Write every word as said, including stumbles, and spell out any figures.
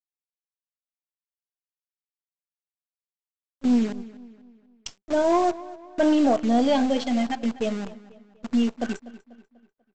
อืมแล้วมันมีโหมดเนื้อเรื่องด้วยใช่ไหมถ้าเป็นเกมเนี่ยมีผลิต